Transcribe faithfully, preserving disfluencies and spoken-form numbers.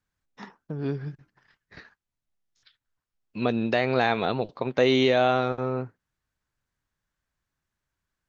Ừ. Mình đang làm ở một công ty ờ,